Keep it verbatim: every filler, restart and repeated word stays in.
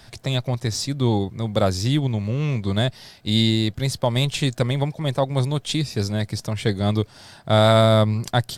que tem acontecido no Brasil, no mundo, né? E principalmente também vamos comentar algumas notícias, né, que estão chegando uh, aqui